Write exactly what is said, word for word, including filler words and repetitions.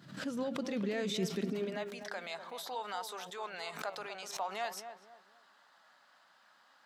Злоупотребляющие спиртными напитками, условно осужденные, которые не исполняют